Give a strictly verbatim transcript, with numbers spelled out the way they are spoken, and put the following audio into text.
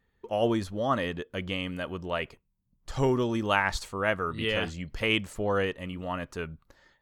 always wanted a game that would like totally last forever because yeah. you paid for it and you wanted to